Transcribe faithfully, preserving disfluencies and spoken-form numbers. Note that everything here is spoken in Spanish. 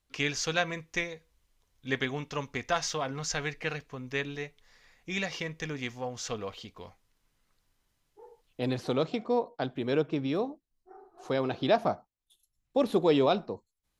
que él solamente le pegó un trompetazo al no saber qué responderle y la gente lo llevó a un zoológico. En el zoológico, al primero que vio fue a una jirafa, por su cuello alto.